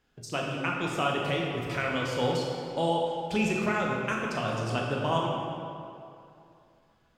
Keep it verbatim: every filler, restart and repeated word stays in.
It's like the apple cider cake with caramel sauce, or please a crowd with appetizers like the barbecue.